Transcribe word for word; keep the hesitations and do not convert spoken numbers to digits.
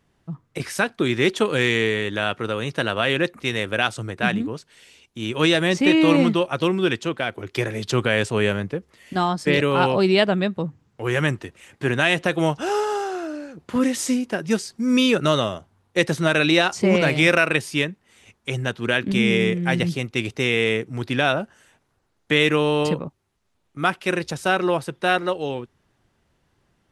Exacto, y de hecho eh, la protagonista, la Violet, tiene brazos Ujú. metálicos y obviamente todo el Sí, mundo, a todo el mundo le choca, a cualquiera le choca eso, obviamente, no, sí, ah, pero, hoy día también, pues. obviamente, pero nadie está como, ¡Ah! Pobrecita, Dios mío. No, no, no. Esta es una realidad, hubo una Sí. guerra recién, es natural que haya Mm, gente que esté mutilada, sí, pero po. más que rechazarlo, aceptarlo o